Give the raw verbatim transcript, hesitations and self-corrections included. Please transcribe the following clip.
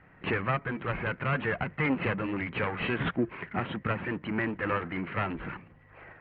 Ceva pentru a se atrage atenția domnului Ceaușescu asupra sentimentelor din Franța.